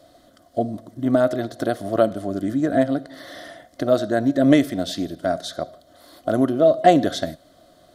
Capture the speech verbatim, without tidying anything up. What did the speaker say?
Om die maatregelen te treffen voor ruimte voor de rivier eigenlijk. Terwijl ze daar niet aan meefinancieren, het waterschap. Maar dan moet het wel eindig zijn.